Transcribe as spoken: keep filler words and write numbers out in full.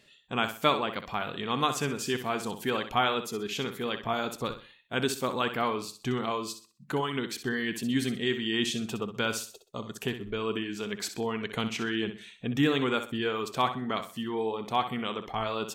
And I felt like a pilot. You know, I'm not saying that C F Is don't feel like pilots or they shouldn't feel like pilots, but I just felt like I was doing, I was going to experience and using aviation to the best of its capabilities and exploring the country and, and dealing with F B Os, talking about fuel and talking to other pilots